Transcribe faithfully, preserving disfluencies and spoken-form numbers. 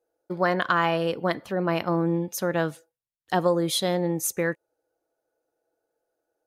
when I went through my own sort of evolution and spiritual,